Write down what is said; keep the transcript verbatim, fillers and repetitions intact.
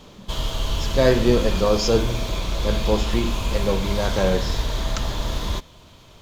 Skyview at Dawson, Temple Street and Novena Terrace.